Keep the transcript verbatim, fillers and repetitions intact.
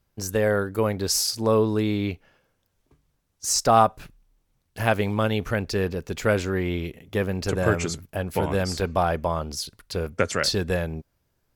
they're going to slowly stop having money printed at the Treasury given to, to them and for bonds. them to buy bonds to that's right. to then